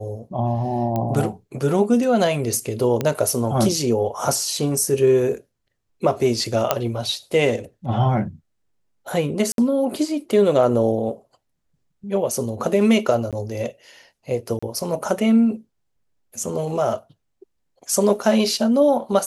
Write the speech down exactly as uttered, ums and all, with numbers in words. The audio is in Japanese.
あブロ、ブログではないんですけど、なんかそのあ、はい、記事を発信する、まあ、ページがありまして、はい、はい。で、その記事っていうのが、あの、要はその家電メーカーなので、えっと、その家電、その、まあ、その会社の、まあ、